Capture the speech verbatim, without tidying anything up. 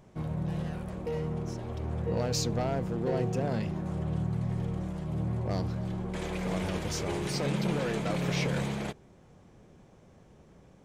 Will I survive or will I die? Well, God help us all. Something to worry about for sure.